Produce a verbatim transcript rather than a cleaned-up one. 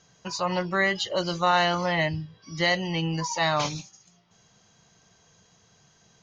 on the bridge of the violin, deadening the sound.